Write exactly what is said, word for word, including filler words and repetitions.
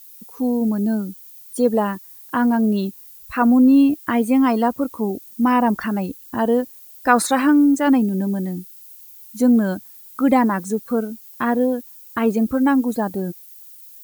दुखु मोनो जेब्ला आं आंनि फामुनि आइजें-आइलाफोरखौ माराम खानाय आरो गावस्राहां जानाय नुनो मोनो। जोंनो गोदान आगजुफोर आरो आइजेंफोर नांगौ जादों।